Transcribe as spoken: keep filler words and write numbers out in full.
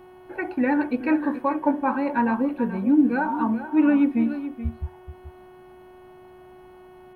Spectaculaire est quelquefois comparée à la route des Yungas en Bolivie.